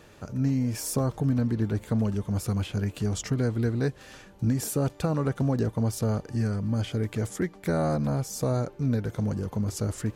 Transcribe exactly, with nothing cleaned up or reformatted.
Ni saa kumi na mbili dakika moja kwa masaa mashariki ya Australia, vile vile ni saa tano dakika moja kwa masaa ya mashariki ya Afrika na saa nne dakika moja kwa masaa Afrika